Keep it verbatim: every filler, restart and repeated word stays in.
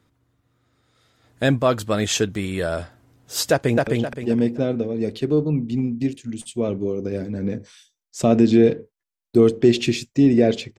And Bugs Bunny should be uh, stepping, stepping. Yemekler de var. Ya kebabın bin bir türlüsü var bu arada yani hani sadece dört beş çeşit değil gerçekten.